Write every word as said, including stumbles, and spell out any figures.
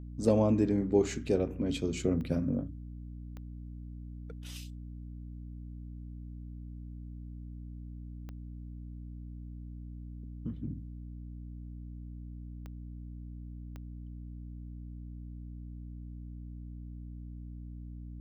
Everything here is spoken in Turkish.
zaman dilimi boşluk yaratmaya çalışıyorum kendime.